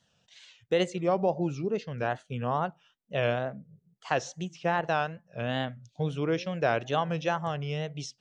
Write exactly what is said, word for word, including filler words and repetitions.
برزیلیا با حضورشون در فینال تثبیت کردن حضورشون در جام جهانی بیست